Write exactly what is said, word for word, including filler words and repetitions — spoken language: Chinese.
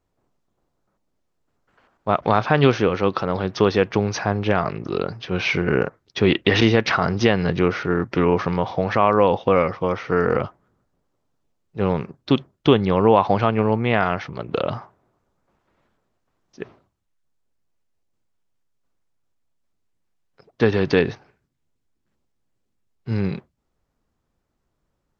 晚晚饭就是有时候可能会做些中餐这样子，就是就也是一些常见的，就是比如什么红烧肉，或者说是那种炖炖牛肉啊、红烧牛肉面啊什么的。对对对，嗯，